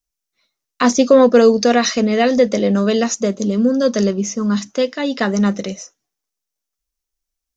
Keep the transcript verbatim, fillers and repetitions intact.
Así como productora general de telenovelas de Telemundo, Televisión Azteca y Cadena Tres.